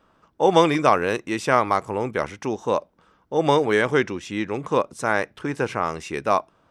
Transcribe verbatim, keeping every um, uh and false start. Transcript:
欧盟领导人也向马克龙表示祝贺。欧盟委员会主席容克在推特上写道：“